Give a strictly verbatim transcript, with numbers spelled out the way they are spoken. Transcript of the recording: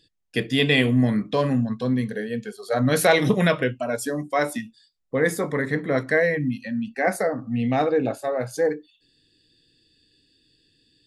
que tiene un montón, un montón de ingredientes. O sea, no es algo, una preparación fácil. Por eso, por ejemplo, acá en mi, en mi casa, mi madre la sabe hacer.